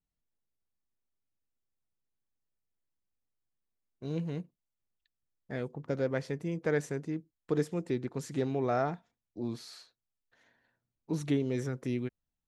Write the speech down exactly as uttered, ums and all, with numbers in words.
Uhum. É, o computador é bastante interessante por esse motivo, de conseguir emular os, os gamers antigos.